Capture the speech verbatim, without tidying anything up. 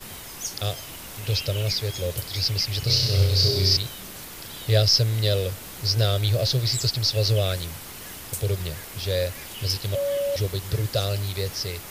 a dostanu na světlo, protože si myslím, že to hodně souvisí. Já jsem měl známýho a souvisí to s tím svazováním a podobně, že mezi těma můžou být brutální věci,